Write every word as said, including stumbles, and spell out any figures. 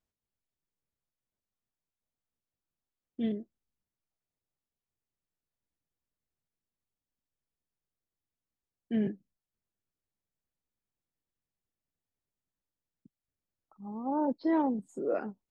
嗯。嗯。哦，这样子。